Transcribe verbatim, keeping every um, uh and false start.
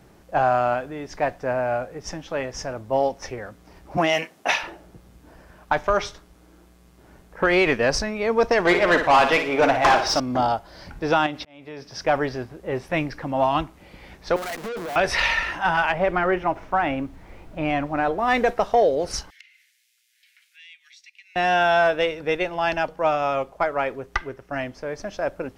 uh, it's got uh, essentially a set of bolts here. When I first created this, and with every every project, you're going to have some uh, design changes, discoveries as, as things come along. So what I did was, uh, I had my original frame, and when I lined up the holes, they were sticking. Uh, they they didn't line up uh, quite right with with the frame. So essentially, I put a